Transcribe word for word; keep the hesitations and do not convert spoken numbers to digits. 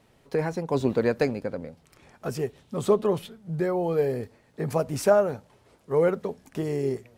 Ustedes hacen consultoría técnica también. Así es. Nosotros, debo de enfatizar, Roberto, que